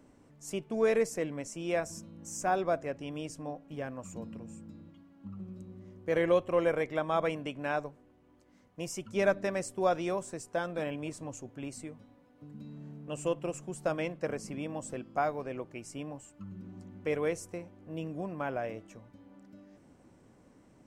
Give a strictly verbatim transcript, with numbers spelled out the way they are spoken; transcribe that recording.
Si tú eres el Mesías, sálvate a ti mismo y a nosotros. Pero el otro le reclamaba indignado: ¿ni siquiera temes tú a Dios estando en el mismo suplicio? Nosotros justamente recibimos el pago de lo que hicimos, pero éste ningún mal ha hecho.